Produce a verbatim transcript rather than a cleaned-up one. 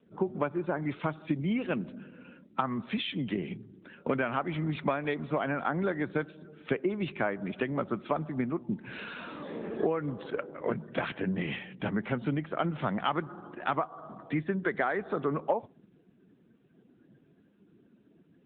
gucken, was ist eigentlich faszinierend am Fischen gehen. Und dann habe ich mich mal neben so einen Angler gesetzt, für Ewigkeiten, ich denke mal so zwanzig Minuten. Und, und dachte, nee, damit kannst du nichts anfangen. Aber, aber die sind begeistert und oft